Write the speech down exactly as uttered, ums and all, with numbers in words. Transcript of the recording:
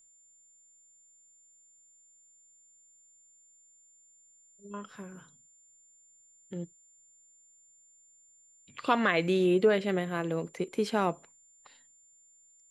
ว่าค่ะอืมความหมายดีด้วยใช่ไหมคะหรือที่ที่ชอบ